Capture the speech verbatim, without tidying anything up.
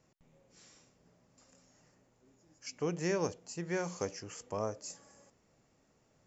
что делать тебя хочу спать